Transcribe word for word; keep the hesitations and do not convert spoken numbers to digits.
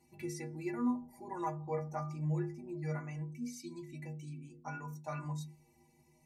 che seguirono furono apportati molti miglioramenti significativi all'oftalmoscopia.